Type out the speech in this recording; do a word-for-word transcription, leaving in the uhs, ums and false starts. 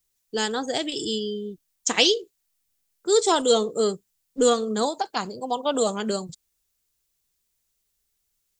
là nó dễ bị cháy. Cứ cho đường, ừ đường nấu tất cả những cái món có đường là đường